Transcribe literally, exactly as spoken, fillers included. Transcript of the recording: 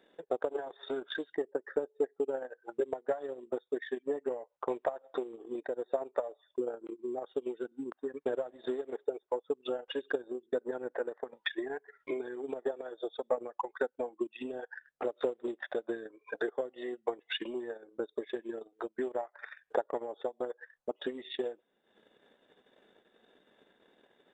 Natomiast wszystkie te kwestie, które wymagają bezpośredniego kontaktu interesanta z naszym urzędnikiem, realizujemy w ten sposób, że wszystko jest uzgadniane telefonicznie. Umawiana jest osoba na konkretną godzinę. Pracownik wtedy wychodzi bądź przyjmuje bezpośrednio do biura taką osobę. Oczywiście